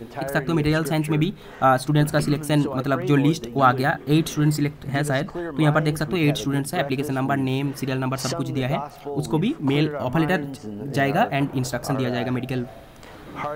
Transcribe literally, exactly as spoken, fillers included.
देख सकते हो मटेरियल साइंस में भी स्टूडेंट्स का सिलेक्शन मतलब जो लिस्ट वो आ गया, एट स्टूडेंट सिलेक्ट है शायद, तो यहाँ पर देख सकते हो एट स्टूडेंट्स है, application number, name, serial number सब कुछ दिया है। उसको भी मेल ऑफर लेटर जाएगा एंड इंस्ट्रक्शन दिया जाएगा मेडिकल